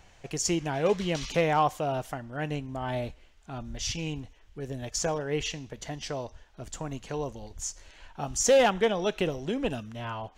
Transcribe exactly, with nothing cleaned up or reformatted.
I can see niobium K alpha if I'm running my um, machine with an acceleration potential of twenty kilovolts. Um, say I'm going to look at aluminum now.